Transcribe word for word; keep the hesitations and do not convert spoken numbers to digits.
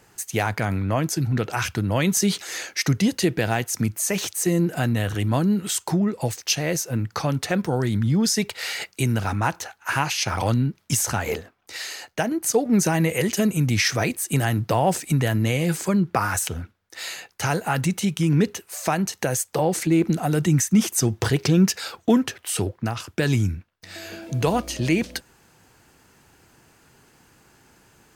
Jahrgang neunzehnhundertachtundneunzig, studierte bereits mit sechzehn an der Rimon School of Jazz and Contemporary Music in Ramat HaSharon, Israel. Dann zogen seine Eltern in die Schweiz in ein Dorf in der Nähe von Basel. Tal Aditi ging mit, fand das Dorfleben allerdings nicht so prickelnd und zog nach Berlin. Dort lebt